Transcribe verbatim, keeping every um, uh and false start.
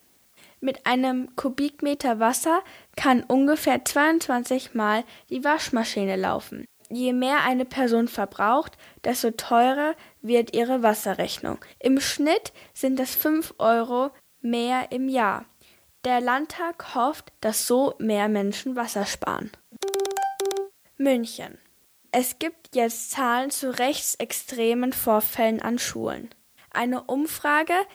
Mit einem Kubikmeter Wasser kann ungefähr zweiundzwanzig Mal die Waschmaschine laufen. Je mehr eine Person verbraucht, desto teurer wird ihre Wasserrechnung. Im Schnitt sind das fünf Euro mehr im Jahr. Der Landtag hofft, dass so mehr Menschen Wasser sparen. München. Es gibt jetzt Zahlen zu rechtsextremen Vorfällen an Schulen. Eine Umfrage